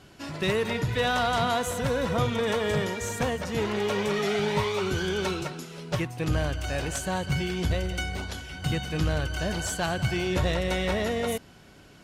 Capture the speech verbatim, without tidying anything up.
तेरी प्यास हमें सजनी कितना तरसाती है, कितना तरसाती है।